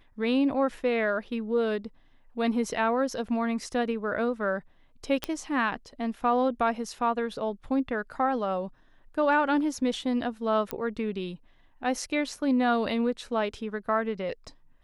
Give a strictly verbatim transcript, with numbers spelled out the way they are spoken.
Rain or fair, he would, when his hours of morning study were over, take his hat, and followed by his father's old pointer, Carlo, go out on his mission of love or duty. I scarcely know in which light he regarded it.